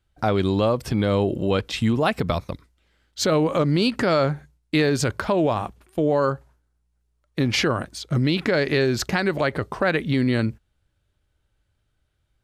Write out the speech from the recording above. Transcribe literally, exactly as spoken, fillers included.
I would love to know what you like about them. So Amica is a co-op for insurance. Amica is kind of like a credit union